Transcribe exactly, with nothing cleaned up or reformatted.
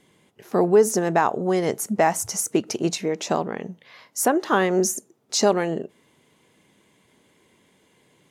for wisdom about when it's best to speak to each of your children. Sometimes children